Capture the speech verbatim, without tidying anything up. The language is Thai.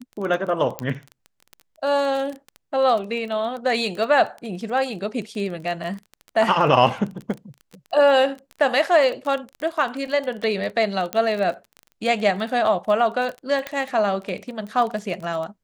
พูดแล้วก็ตลกไงเออตลกดีเนาะแต่หญิงก็แบบหญิงคิดว่าหญิงก็ผิดคีย์เหมือนกันนะแต่อ้าวเหรอเออแต่ไม่เคยเพราะด้วยความที่เล่นดนตรีไม่เป็นเราก็เลยแบบแยกแยะไม่ค่อยออกเพราะเราก็เลือกแค่คาราโอเกะที่มันเข้ากับเสียงเราอะ